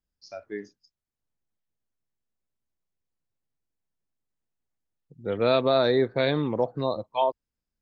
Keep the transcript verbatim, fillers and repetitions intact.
ساعتين. ده ده بقى ايه فاهم، رحنا إيقاع